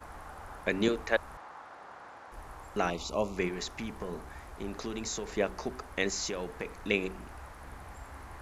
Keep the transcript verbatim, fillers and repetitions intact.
A New Testament lives of various people, including Sophia Cook and Seow Peck Lane.